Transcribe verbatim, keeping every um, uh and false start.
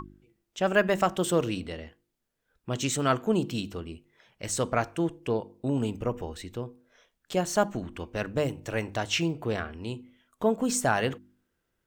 Ci avrebbe fatto sorridere, ma ci sono alcuni titoli, e soprattutto uno in proposito, che ha saputo per ben trentacinque anni conquistare il